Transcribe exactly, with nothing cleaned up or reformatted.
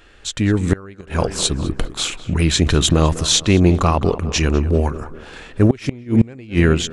Steer very good health, said Lupex, raising to his mouth a steaming goblet of gin and water, and wishing you many years